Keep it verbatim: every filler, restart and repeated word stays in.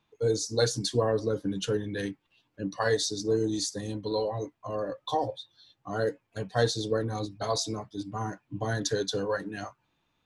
There's less than two hours left in the trading day, and price is literally staying below our, our calls. All right, and prices right now is bouncing off this buying, buying territory right now.